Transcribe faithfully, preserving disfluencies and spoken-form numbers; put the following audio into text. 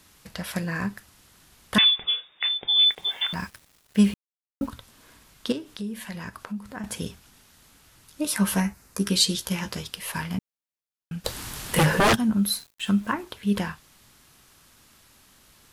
Der Verlag, Verlag w w w punkt g g verlag punkt a t. Ich hoffe, die Geschichte hat euch gefallen und wir hören uns schon bald wieder.